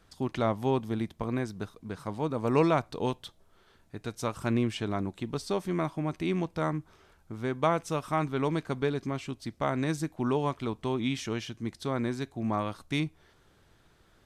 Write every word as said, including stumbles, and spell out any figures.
זכות לעבוד ולהתפרנס בכבוד, אבל לא להטעות את הצרכנים שלנו. כי בסוף אם אנחנו מטעים אותם, ובא הצרכן ולא מקבל את מה שהוא ציפה, הנזק הוא לא רק לאותו איש או אשת מקצוע, הנזק הוא מערכתי.